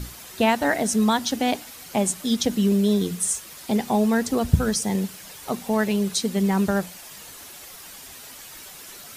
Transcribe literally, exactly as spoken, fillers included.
Gather as much of it as each of you needs, an omer to a person according to the number of